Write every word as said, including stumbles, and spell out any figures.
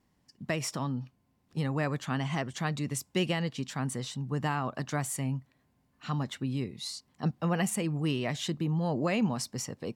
based on, you know, where we're trying to head. We're trying to do this big energy transition without addressing how much we use. And, and when I say we, I should be more, way more specific.